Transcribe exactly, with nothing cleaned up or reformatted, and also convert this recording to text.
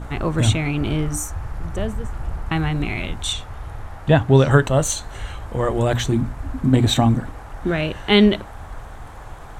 My oversharing yeah. is, does this end my marriage? Yeah, will it hurt us, or it will actually make us stronger? Right. And